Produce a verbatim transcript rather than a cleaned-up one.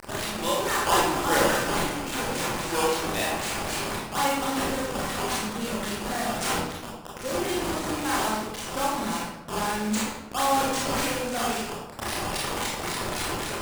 Smoke and prayer. Go from that. I am under the healing prayers. Building looking out, don't and all the things like